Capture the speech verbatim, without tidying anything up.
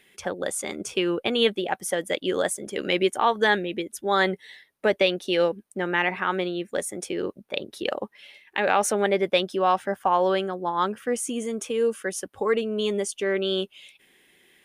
to listen to any of the episodes that you listen to. Maybe it's all of them, maybe it's one, but thank you. No matter how many you've listened to, thank you. I also wanted to thank you all for following along for season two, for supporting me in this journey.